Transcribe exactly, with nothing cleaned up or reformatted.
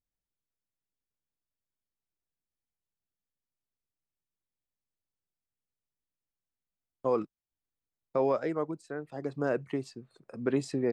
هو هو اي موجود استخدام في حاجه اسمها ابريسيف ابريسيف